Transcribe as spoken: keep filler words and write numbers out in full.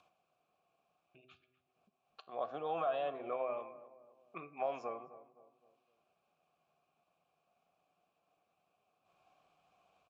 موقفين قمع يعني اللي هو منظر ده.